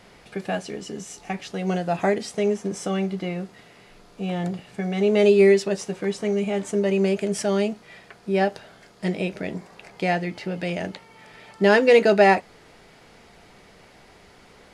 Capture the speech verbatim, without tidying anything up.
professors is actually one of the hardest things in sewing to do. And for many, many years, what's the first thing they had somebody make in sewing? Yep, an apron gathered to a band. Now I'm going to go back